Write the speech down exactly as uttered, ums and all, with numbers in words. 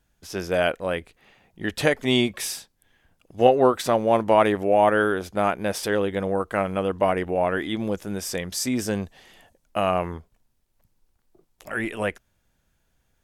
is that like your techniques, what works on one body of water is not necessarily going to work on another body of water, even within the same season. Um, or like